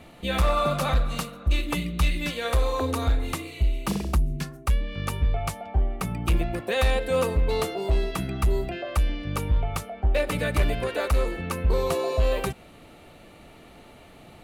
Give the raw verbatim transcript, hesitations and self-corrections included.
Your body, give me, give me your body. Give me potato, oh, oh, oh. Baby girl, give me potato, oh.